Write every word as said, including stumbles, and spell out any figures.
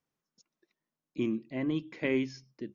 In any case, the